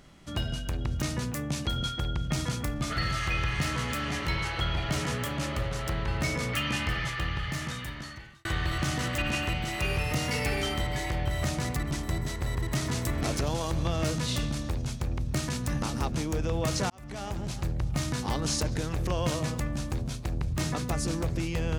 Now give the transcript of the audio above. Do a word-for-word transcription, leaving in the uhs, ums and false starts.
With what I've got on the second floor, I'm past the ruffian